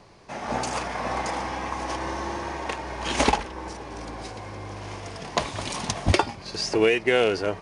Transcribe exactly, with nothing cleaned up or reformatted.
Just the way it goes, huh?